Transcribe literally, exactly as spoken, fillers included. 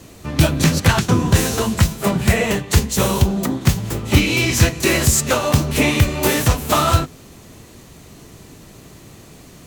London's got the rhythm from head to toe. He's a disco king with a fun.